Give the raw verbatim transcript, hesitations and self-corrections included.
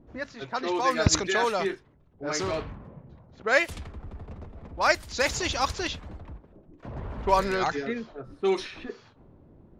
vierzig, kann ich bauen, der ist Controller. Oh mein Gott. Spray? White? sechzig, achtzig? zweihundert. So shit.